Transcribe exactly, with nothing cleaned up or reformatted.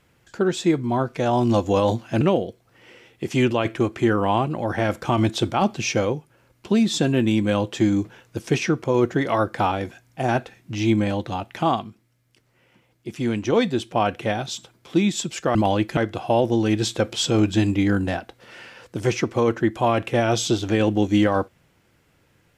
courtesy of Mark Allen Lovewell and Noel. If you'd like to appear on or have comments about the show, please send an email to the Fisher Poetry Archive at gmail dot com. If you enjoyed this podcast, please subscribe to haul the latest episodes into your net. The Fisher Poetry Podcast is available via our